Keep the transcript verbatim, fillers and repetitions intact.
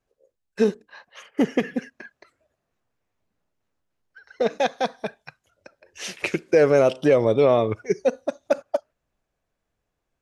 Kürt de hemen atlıyor ama değil mi abi?